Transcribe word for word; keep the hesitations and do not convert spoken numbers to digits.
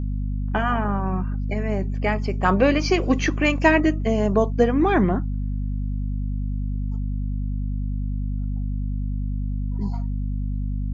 Aa, evet gerçekten. Böyle şey uçuk renklerde e, botların var mı?